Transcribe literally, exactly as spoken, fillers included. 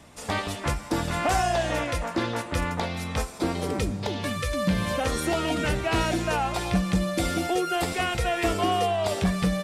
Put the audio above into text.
Tan solo una carta, una carta de amor.